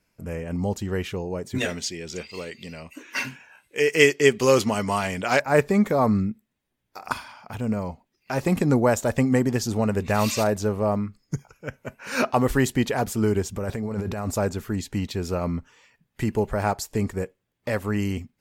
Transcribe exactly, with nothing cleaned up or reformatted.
they and multiracial white supremacy yeah. as if like, you know, it, it, it blows my mind. I, I think, um, I don't know. I think in the West, I think maybe this is one of the downsides of, um, I'm a free speech absolutist, but I think one of the downsides of free speech is, um, people perhaps think that every